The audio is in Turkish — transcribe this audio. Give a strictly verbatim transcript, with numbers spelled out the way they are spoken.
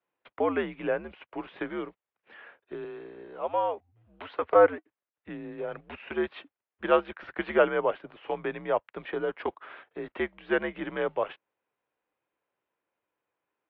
Sporla ilgilendim, sporu seviyorum. Ee, ama bu sefer e, yani bu süreç birazcık sıkıcı gelmeye başladı. Son benim yaptığım şeyler çok e, tek düzene girmeye başladı.